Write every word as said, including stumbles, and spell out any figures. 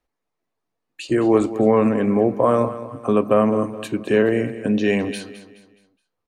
Pierre was born in Mobile, Alabama to Derry and James.